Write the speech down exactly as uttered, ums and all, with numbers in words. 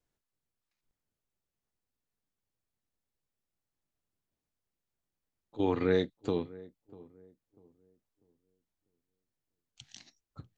Correcto.